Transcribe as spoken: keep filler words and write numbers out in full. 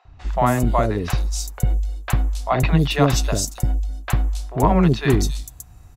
Find by the distance. I can adjust this. What I want to do